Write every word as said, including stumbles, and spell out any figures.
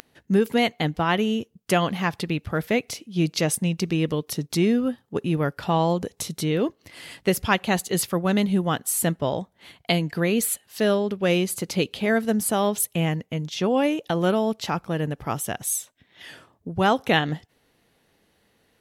Movement and body don't have to be perfect. You just need to be able to do what you are called to do. This podcast is for women who want simple and grace-filled ways to take care of themselves and enjoy a little chocolate in the process. Welcome.